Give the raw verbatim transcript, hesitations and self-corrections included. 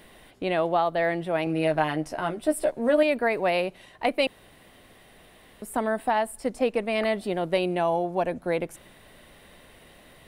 you know, while they're enjoying the event. Um, just a, really a great way, I think, Summerfest to take advantage. You know, they know what a great experience